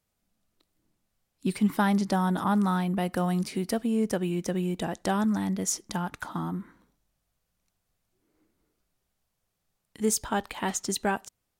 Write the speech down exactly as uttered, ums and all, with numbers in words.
You can find Dawn online by going to w w w dot dawn landis dot com. This podcast is brought